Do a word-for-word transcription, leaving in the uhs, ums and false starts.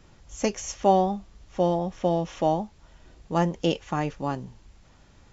six four four four four one eight five one